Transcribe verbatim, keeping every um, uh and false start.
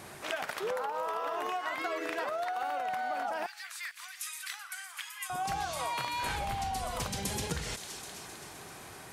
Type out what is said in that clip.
아, 갔다 올립니다. 아, 자, 현정 씨.